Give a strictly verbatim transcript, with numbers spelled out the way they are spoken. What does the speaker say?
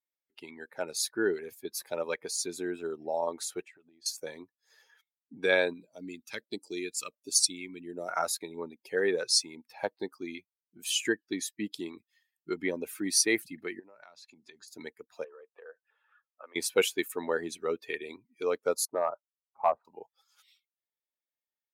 you're kind of screwed. If it's kind of like a scissors or long switch release thing, then I mean, technically it's up the seam and you're not asking anyone to carry that seam. Technically, strictly speaking, it would be on the free safety, but you're not asking Diggs to make a play right there. I mean, especially from where he's rotating, I feel like that's not possible.